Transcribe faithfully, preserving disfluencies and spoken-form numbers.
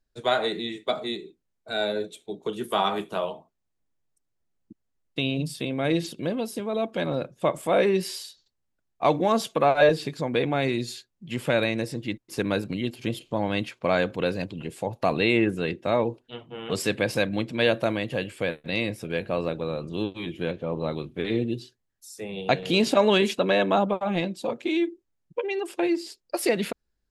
Esba- esba- e- é, tipo, cor de barro e tal. Sim, sim, mas mesmo assim vale a pena. Fa- faz algumas praias que são bem mais diferentes nesse sentido de ser mais bonito, principalmente praia, por exemplo, de Fortaleza e tal. Uhum. Você percebe muito imediatamente a diferença, vê aquelas águas azuis, vê aquelas águas verdes. Aqui em Sim. São Luís também é mais barrento, só que pra mim não faz. Assim, é diferente.